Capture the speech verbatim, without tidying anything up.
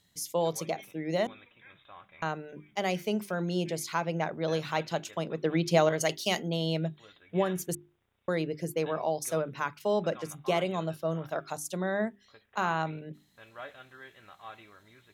useful to get through this. Um, and I think for me, just having that really high touch point with the retailers, I can't name one specific story because they were all so impactful, but just getting on the phone with our customer, um,